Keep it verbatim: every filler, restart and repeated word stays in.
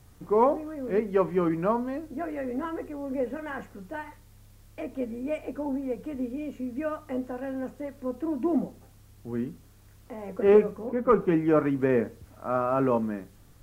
Oui, oui, oui. E ouviu o nome? Io ouviu o nome che volesse andare a ascoltare e che diceva e convide che diceva si vio in terreno ste potru d'umo. Oui. Eh, e che col che gli arriva all'uomo?